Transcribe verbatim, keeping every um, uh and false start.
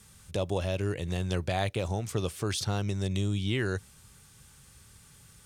doubleheader, and then they're back at home for the first time in the new year.